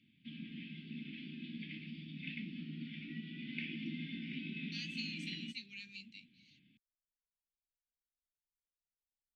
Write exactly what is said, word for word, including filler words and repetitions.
Ah, sí, sí, seguramente.